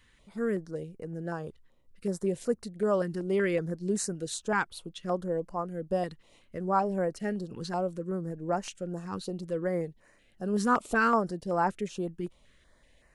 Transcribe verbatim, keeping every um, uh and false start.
hurriedly in the night, because the afflicted girl in delirium had loosened the straps which held her upon her bed, and while her attendant was out of the room had rushed from the house into the rain, and was not found until after she had been